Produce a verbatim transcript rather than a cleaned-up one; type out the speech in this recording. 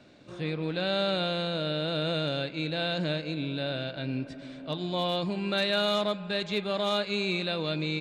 لا إله إلا أنت اللهم يا رب جبرائيل وميكائيل